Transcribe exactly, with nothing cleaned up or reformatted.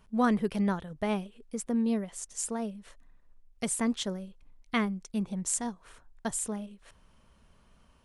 One who cannot obey is the merest slave, essentially, and in himself, a slave.